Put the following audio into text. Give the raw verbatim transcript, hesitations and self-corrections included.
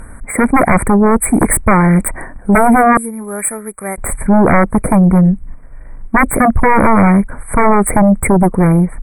Shortly afterwards he expired, leaving a universal regret throughout the kingdom. Rich and poor alike followed him to the grave.